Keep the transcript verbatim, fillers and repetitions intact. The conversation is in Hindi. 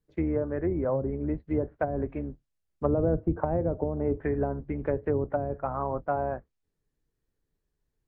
अच्छी है मेरी, और इंग्लिश भी अच्छा है, लेकिन मतलब है सिखाएगा कौन है, फ्रीलांसिंग कैसे होता है, कहाँ होता है।